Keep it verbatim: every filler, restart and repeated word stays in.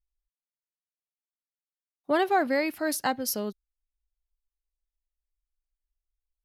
One of our very first episodes